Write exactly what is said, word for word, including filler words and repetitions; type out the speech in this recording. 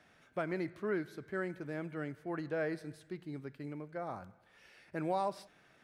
by many proofs, appearing to them during forty days and speaking of the kingdom of God. And whilst